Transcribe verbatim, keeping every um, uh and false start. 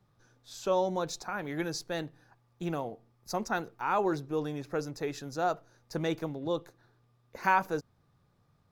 So much time. You're going to spend, you know, sometimes hours building these presentations up to make them look half as